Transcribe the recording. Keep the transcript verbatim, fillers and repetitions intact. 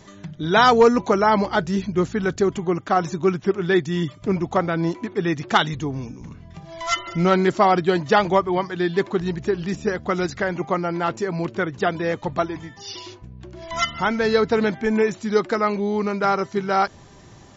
laawol ko laamu adi do filla tewtugol kaalisi gollitirɗo leydi ɗum du kondani ɓiɓɓe leydi kaali dow muɗum non ni fawar jon jangoɓe wonɓe le lekkol yimɓe lycée et collège kayndu kondan naati e murtere jande ko balɗe ɗiɗi hande yewtere men pinno studio Kalangu no ndaara filla